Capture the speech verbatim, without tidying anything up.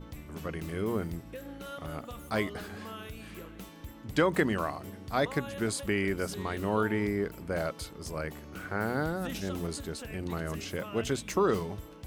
everybody knew. And uh, I don't get me wrong, I could just be this minority that was like, huh, and was just in my own shit, which is true.